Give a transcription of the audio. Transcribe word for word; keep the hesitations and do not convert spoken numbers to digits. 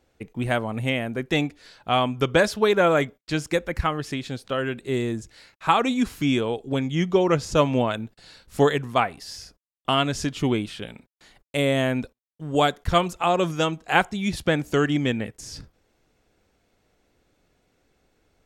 we have on hand. I think um, the best way to like just get the conversation started is, how do you feel when you go to someone for advice on a situation, and what comes out of them after you spend thirty minutes